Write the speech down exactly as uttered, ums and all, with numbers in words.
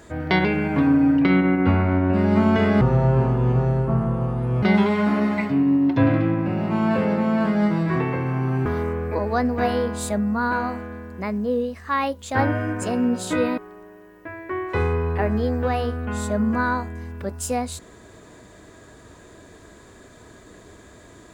我问为什么男女孩真艰险，而你为什么不接受？